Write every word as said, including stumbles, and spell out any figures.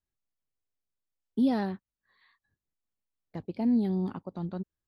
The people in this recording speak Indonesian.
Iya, tapi kan yang aku tonton